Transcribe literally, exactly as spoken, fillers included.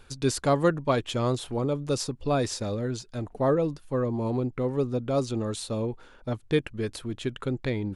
discovered by chance one of the supply sellers and quarreled for a moment over the dozen or so of titbits which it contained.